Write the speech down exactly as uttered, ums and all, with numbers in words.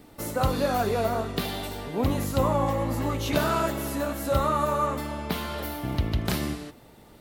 Вставляя в унисон звучать сердца.